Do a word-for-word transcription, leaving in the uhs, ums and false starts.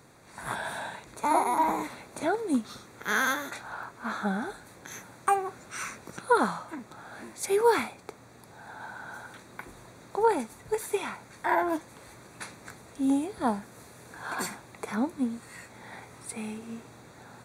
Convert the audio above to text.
Tell, tell me. Uh-huh. Oh, say what? What? What's that? Yeah. Tell me. Say...